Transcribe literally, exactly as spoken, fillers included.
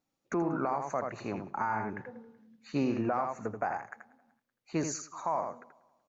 to laugh at him, and he laughed back. His heart